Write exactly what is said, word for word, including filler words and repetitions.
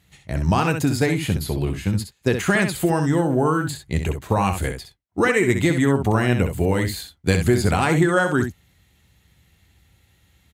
and monetization solutions that transform your words into profit. Ready to give your brand a voice? Then visit I Hear Everything.